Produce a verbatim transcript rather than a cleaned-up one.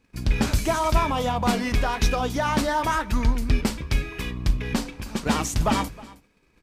Голова моя болит так, что я не могу. Раз, два.